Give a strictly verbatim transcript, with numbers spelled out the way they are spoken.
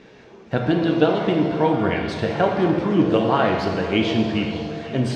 have been developing programs to help improve the lives of the Haitian people and